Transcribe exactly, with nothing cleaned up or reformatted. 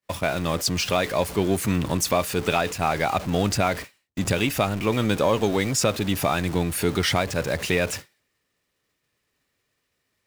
Woche erneut zum Streik aufgerufen, und zwar für drei Tage ab Montag. Die Tarifverhandlungen mit Eurowings hatte die Vereinigung für gescheitert erklärt.